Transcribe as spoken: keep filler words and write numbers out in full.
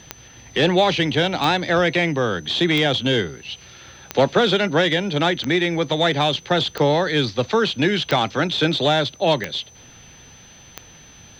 In Washington, I'm Eric Engberg, C B S News. For President Reagan, tonight's meeting with the White House press corps is the first news conference since last August.